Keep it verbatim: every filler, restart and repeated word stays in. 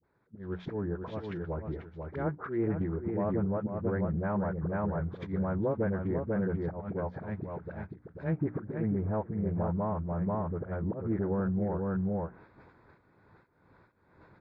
May restore your clusters like you. God created you with love and let me bring and now my now my to you my love energy of energy health wealth. Thank you for that. Thank you for giving me health and my mom, my mom, but I love you to earn more, earn more.